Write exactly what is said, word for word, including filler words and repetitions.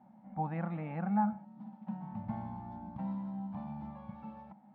poder leerla.